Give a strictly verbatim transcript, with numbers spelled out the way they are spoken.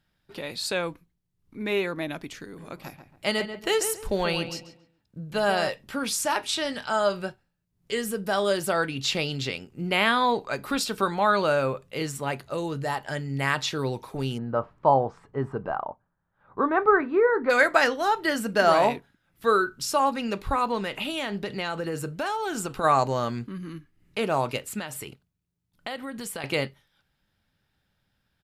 Okay, so may or may not be true. Okay. And at, and at this, this point, point, the perception of Isabella is already changing. Now, Christopher Marlowe is like, oh, that unnatural queen, the false Isabel. Remember a year ago, everybody loved Isabel right. for solving the problem at hand, but now that Isabella is the problem, mm-hmm. it all gets messy. Edward the Second